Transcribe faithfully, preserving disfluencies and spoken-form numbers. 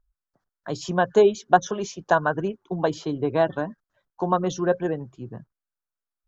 Així mateix, va sol·licitar a Madrid un vaixell de guerra com a mesura preventiva.